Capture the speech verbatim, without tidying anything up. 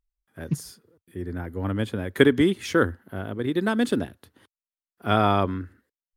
That's he did not go on to mention that. Could it be? Sure, uh, but he did not mention that. Um,